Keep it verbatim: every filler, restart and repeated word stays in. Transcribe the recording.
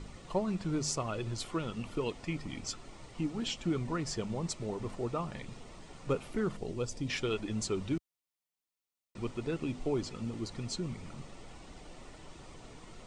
Calling to his side his friend Philoctetes, he wished to embrace him once more before dying, but fearful lest he should, in so doing, with the deadly poison that was consuming him.